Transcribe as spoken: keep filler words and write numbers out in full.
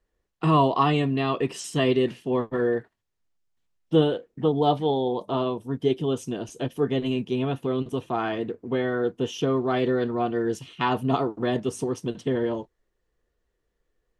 Oh, I am now excited for the the level of ridiculousness if we're getting a Game of Thronesified where the show writer and runners have not read the source material.